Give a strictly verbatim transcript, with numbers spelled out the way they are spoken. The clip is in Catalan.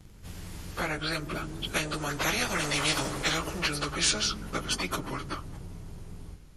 Per exemple, la indumentària d'un individu és el conjunt de peces de vestir que porta.